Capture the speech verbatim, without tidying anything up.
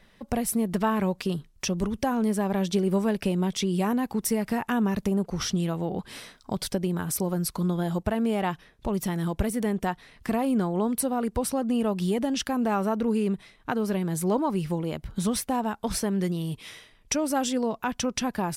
Presne dva roky, čo brutálne zavraždili vo Veľkej Mači Jána Kuciaka a Martinu Kušnírovú. Odvtedy má Slovensko nového premiéra, policajného prezidenta. Krajinou lomcovali posledný rok jeden škandál za druhým a do zrejme zlomových volieb zostáva osem dní. Čo zažilo a čo čaká